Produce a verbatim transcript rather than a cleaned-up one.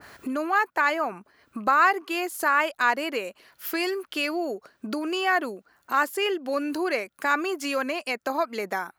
ᱱᱚᱣᱟ ᱛᱟᱭᱚᱢ ᱵᱟᱨ ᱜᱮ ᱥᱟᱭ ᱟᱨᱮ ᱨᱮ ᱯᱷᱤᱞᱢ ᱠᱮᱣᱩ ᱫᱩᱱᱤᱭᱟᱨᱩ ᱟᱥᱤᱞ ᱵᱚᱱᱫᱷᱩ ᱨᱮ ᱠᱟᱹᱢᱤ ᱡᱤᱭᱚᱱᱮ ᱮᱛᱚᱦᱚᱵ ᱞᱮᱫᱟ ᱾